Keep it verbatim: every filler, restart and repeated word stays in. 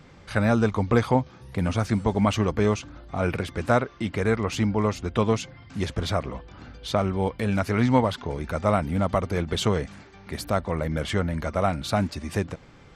general del complejo que nos hace un poco más europeos al respetar y querer los símbolos de todos y expresarlo. Salvo el nacionalismo vasco y catalán y una parte del P S O E que está con la inmersión en catalán, Sánchez y Z,